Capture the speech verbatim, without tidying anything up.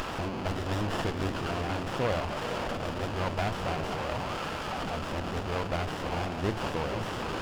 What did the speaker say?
and magazines should be grown on soil. Uh, they grow best on soil. Uh, they grow best on good soils.